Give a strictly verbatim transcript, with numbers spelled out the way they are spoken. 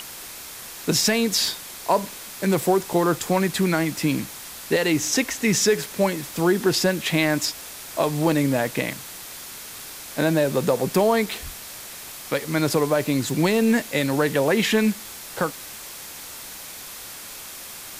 The Saints up in the fourth quarter, twenty-two nineteen. They had a sixty-six point three percent chance of winning that game. And then they had the double doink. Minnesota Vikings win in regulation. Kirk